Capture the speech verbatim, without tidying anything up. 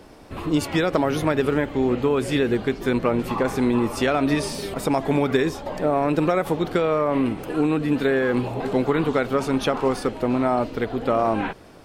Inspirat, am ajuns mai devreme cu două zile decât îmi planificasem inițial. Am zis să mă acomodez. Întâmplarea a făcut că unul dintre concurentul care trebuia să înceapă săptămâna trecută